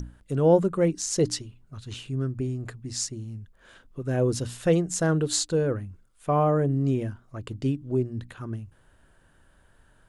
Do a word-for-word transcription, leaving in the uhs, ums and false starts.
In all the great city not a human being could be seen, but there was a faint sound of stirring, far and near, like a deep wind coming.